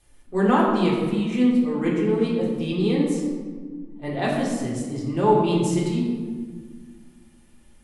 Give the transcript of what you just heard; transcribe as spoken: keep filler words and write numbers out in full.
Were not the Ephesians originally Athenians? And Ephesus is no mean city.